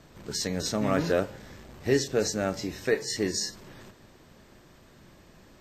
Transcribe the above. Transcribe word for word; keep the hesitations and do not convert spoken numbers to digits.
the singer-songwriter, mm-hmm. his personality fits his